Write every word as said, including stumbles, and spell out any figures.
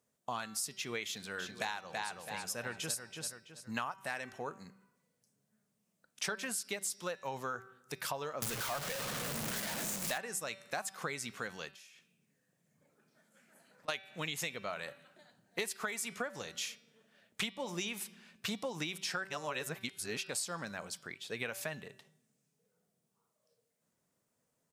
on situations or battles, battles or things that are just, that are just not that important. Churches get split over the color of the carpet. That is like, that's crazy privilege. Like when you think about it, it's crazy privilege. People leave, people leave church, it's like a sermon that was preached. They get offended.